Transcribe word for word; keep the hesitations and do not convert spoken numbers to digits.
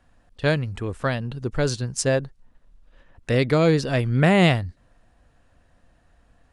Turning to a friend, the president said, "There goes a man!"